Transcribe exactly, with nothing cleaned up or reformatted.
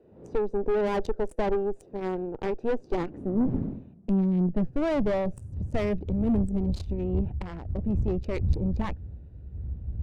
Masters in Theological Studies from R T S Jackson, and before this served in women's ministry at the P C A Church in Jackson.